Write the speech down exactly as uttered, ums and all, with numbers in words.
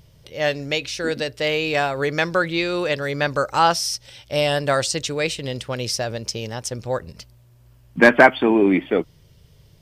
and make sure that they uh, remember you and remember us and our situation in twenty seventeen. That's important. That's absolutely so.